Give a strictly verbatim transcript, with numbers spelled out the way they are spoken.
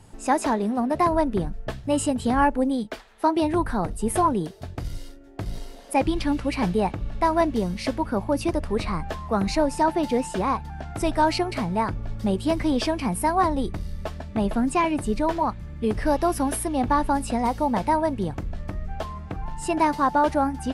小巧玲珑的蛋问饼，内馅甜而不腻，方便入口及送礼。在槟城土产店，蛋问饼是不可或缺的土产，广受消费者喜爱，最高生产量每天可以生产三万粒。每逢假日及周末，旅客都从四面八方前来购买蛋问饼。现代化包装及